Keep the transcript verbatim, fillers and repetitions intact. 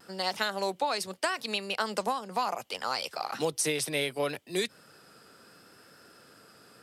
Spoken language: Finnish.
että hän haluaa pois, mutta tääkin Mimmi antoi vaan vartin aikaa. Mut siis niin kun nyt